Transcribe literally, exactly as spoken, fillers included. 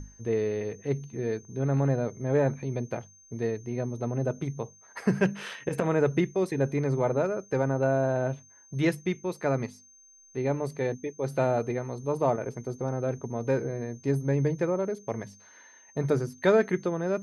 de, eh, de una moneda, me voy a inventar, de, digamos, la moneda Pipo. Esta moneda Pipo, si la tienes guardada, te van a dar diez pipos cada mes. Digamos que el pipo está, digamos, dos dólares, entonces te van a dar como de, eh, diez, veinte dólares por mes. Entonces, cada criptomoneda